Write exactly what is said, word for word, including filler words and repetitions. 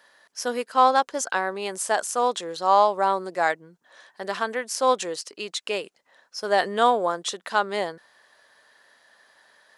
So he called up his army and set soldiers all round the garden, and a hundred soldiers to each gate, so that no one should come in.